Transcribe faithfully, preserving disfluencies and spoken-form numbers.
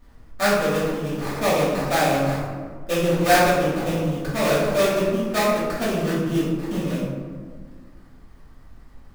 Unbelievably, the color combined. They just rapidly changed color, so if he thought the cutting would get thinner.